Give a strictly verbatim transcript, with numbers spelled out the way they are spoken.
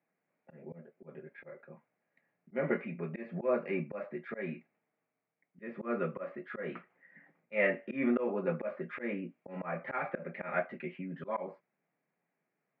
Dang, where did, where did the chart go? Remember, people, this was a busted trade. This was a busted trade. And even though it was a busted trade on my Top Step account, I took a huge loss.